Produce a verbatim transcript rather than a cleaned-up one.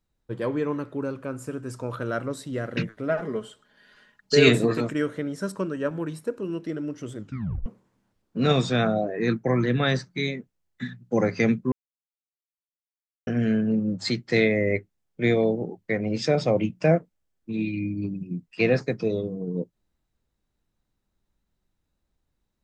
ya hubiera una cura al cáncer, descongelarlos y arreglarlos. Sí, Pero si o te sea, criogenizas cuando ya moriste, pues no tiene mucho sentido. no, o sea, el problema es que, por ejemplo, mm, si te criogenizas ahorita y quieres que te